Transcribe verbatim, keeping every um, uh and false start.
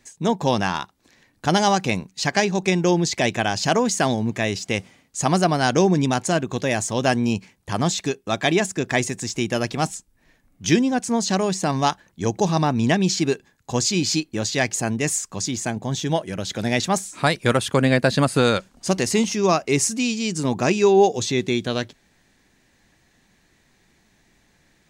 のコーナー。神奈川県社会保険労務士会から社労士さんをお迎えして、さまざまな労務にまつわることや相談に楽しく分かりやすく解説していただきます。じゅうにがつの社労士さんは横浜南支部越石義明さんです。越石さん、今週もよろしくお願いします。はい、よろしくお願いいたします。さて、先週は エスディージーズ の概要を教えていただき、